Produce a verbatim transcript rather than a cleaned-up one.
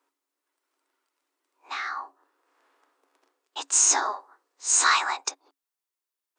Now, it's so silent.